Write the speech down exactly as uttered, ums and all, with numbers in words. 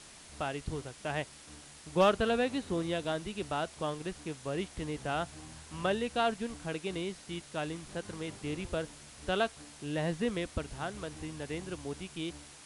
पारित हो सकता है। गौरतलब है कि सोनिया गांधी के बाद कांग्रेस के वरिष्ठ नेता मल्लिकार्जुन खड़गे ने शीतकालीन सत्र में देरी पर तल्ख लहजे में प्रधानमंत्री नरेंद्र मोदी के